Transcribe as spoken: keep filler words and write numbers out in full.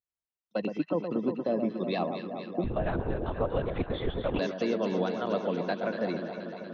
Verifica el producte editorial, comparable amb la planificació establerta i avaluant-ne la qualitat requerida.